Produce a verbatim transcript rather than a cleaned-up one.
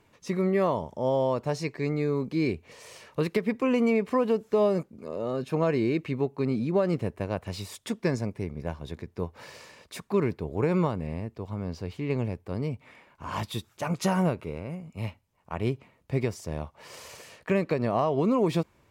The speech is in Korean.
지금요, 어, 다시 근육이, 어저께 핏불리님이 풀어줬던, 어, 종아리, 비복근이 이완이 됐다가 다시 수축된 상태입니다. 어저께 또 축구를 또 오랜만에 또 하면서 힐링을 했더니 아주 짱짱하게, 예, 알이 배겼어요. 그러니까요, 아, 오늘 오셨,